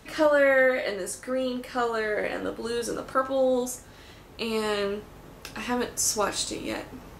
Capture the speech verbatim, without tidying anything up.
color and this green color and the blues and the purples, and I haven't swatched it yet.